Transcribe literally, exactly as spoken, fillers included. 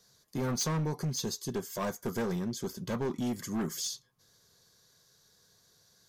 The ensemble consisted of five pavilions with double-eaved roofs.